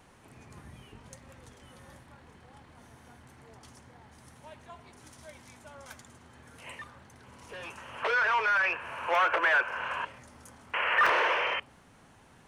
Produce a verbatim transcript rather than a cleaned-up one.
Don't get too crazy, it's alright. Clear Hill nine, long command.